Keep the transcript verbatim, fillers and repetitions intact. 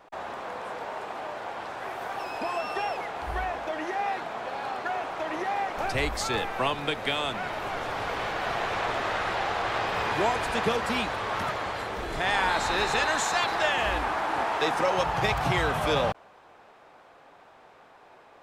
Takes it from the gun. Wants to go deep. Pass is intercepted. They throw a pick here, Phil.